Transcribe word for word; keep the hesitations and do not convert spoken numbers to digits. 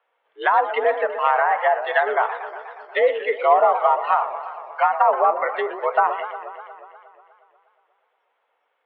लाल किले से फहराया गया तिरंगा देश की गौरव गाथा गाता हुआ प्रतीत होता है।